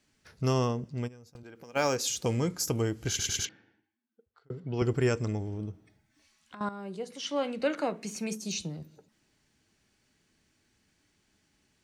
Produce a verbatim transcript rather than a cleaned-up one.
Но мне на самом деле понравилось, что мы с тобой пришли к благоприятному выводу. А, я слышала не только пессимистичные.